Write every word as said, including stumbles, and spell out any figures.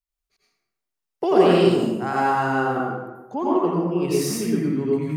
Porém, ah, quando eu conheci o YouTube